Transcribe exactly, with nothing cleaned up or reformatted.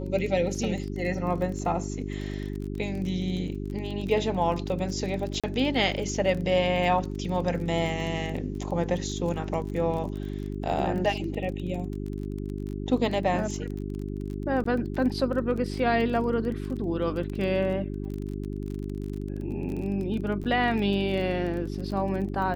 non vorrei fare questo sì. mestiere se non lo pensassi. Quindi mi, mi piace molto, penso che faccia bene e sarebbe ottimo per me come persona proprio uh, andare in terapia. Tu che ne pensi? Eh, beh, penso proprio che sia il lavoro del futuro, perché i problemi eh, si sono aumentati